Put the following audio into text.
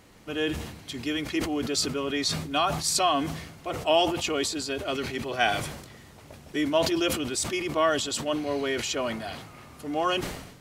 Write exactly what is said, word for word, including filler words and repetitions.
Limited to giving people with disabilities not some, but all the choices that other people have. The multi-lift with the Speedy Bar is just one more way of showing that. For more info,